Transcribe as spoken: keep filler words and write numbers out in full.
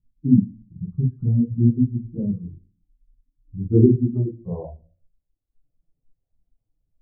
Deep in the crisscross rivers of shadows, the village of nightfall,